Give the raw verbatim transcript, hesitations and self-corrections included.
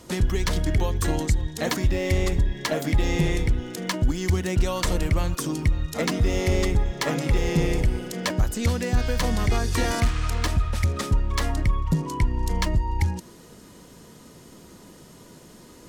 They break it the bottles every day, every day. We were the girls so they run to any day, any day. The party on they happen for my backyard.